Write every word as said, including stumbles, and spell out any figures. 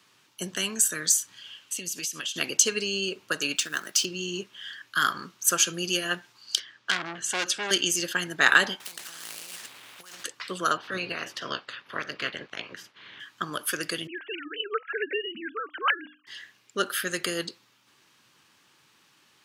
in things. There's seems to be so much negativity, whether you turn on the T V, um, social media. Um, so it's really easy to find the bad. And I would love for you guys to look for the good in things. Um, look for the good in your family. Look for the good in your loved ones. Look for the good